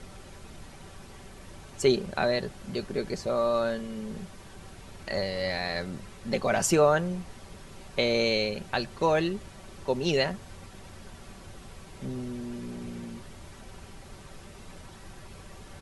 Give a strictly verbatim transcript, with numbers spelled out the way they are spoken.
Sí, a ver, yo creo que son eh, decoración, eh, alcohol, comida. mm,